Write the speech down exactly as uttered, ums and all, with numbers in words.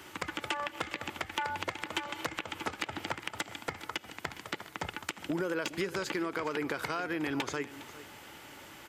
Una de las piezas que no acaba de encajar en el mosaico.